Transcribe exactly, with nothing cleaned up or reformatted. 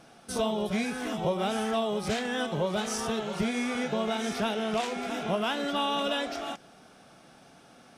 صوفي والروزن والصديق والكلام والمالك